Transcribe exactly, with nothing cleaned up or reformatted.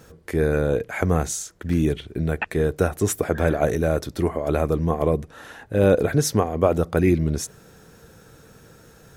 حماس كبير إنك تصطحب هاي العائلات وتروحوا على هذا المعرض. رح نسمع بعد قليل من